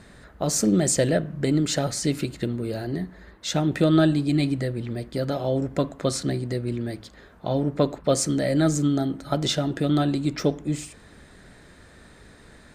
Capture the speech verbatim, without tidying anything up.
Asıl mesele, benim şahsi fikrim bu yani, Şampiyonlar Ligi'ne gidebilmek ya da Avrupa Kupası'na gidebilmek. Avrupa Kupası'nda en azından, hadi Şampiyonlar Ligi çok üst